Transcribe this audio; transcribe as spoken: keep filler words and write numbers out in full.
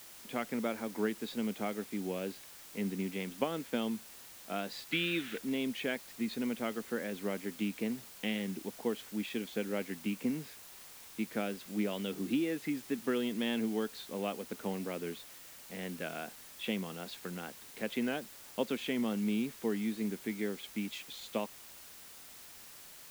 talking about how great the cinematography was in the new James Bond film. Uh, Steve name-checked the cinematographer as Roger Deakins, and of course we should have said Roger Deakins, because we all know who he is. He's the brilliant man who works a lot with the Coen brothers, and uh, shame on us for not catching that. Also shame on me for using the figure of speech stalk